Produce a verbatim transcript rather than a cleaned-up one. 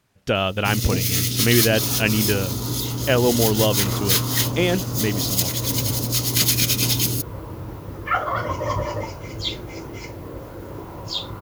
uh, that I'm putting in. So maybe that I need to add a little more love into it, and maybe some more.